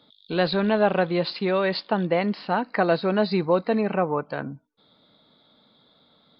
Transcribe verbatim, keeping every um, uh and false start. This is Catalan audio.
La zona de radiació és tan densa que les ones hi boten i reboten.